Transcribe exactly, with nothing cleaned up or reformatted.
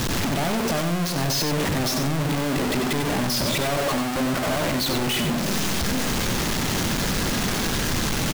By Thames Acid has not been depleted as a pure compound or in solution.